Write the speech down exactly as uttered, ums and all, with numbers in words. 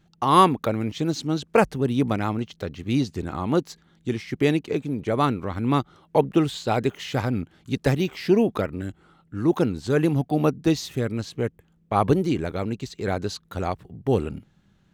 عام کنونشنس منٛز پرٛٮ۪تھ ؤرۍ مناونٕچ تجویز دِنہٕ آمٕژ ییٚلہ شُپینٕکۍ أکۍ جوان رہنما عبدالصادق شاہن یہِ تحریک شروع کرنہٕ لوٗکن ظٲلم حکومت دٔسۍ پھیرنس پٮ۪ٹھ پابٔنٛدی لگاونہٕ کِس ارادس خٕلاف بولُن۔